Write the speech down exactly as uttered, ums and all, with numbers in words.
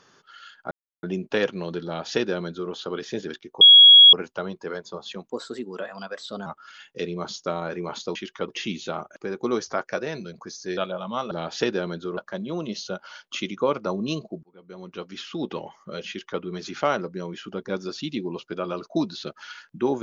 all'interno della sede della Mezzorossa palestinese, perché correttamente penso sia un posto sicuro, è una persona è rimasta, è rimasta circa uccisa. Per quello che sta accadendo in queste dalle Ramallah, la sede della Mezzorossa Khan Yunis, ci ricorda un incubo che abbiamo già vissuto eh, circa due mesi fa, e l'abbiamo vissuto a Gaza City con l'ospedale Al-Quds, dove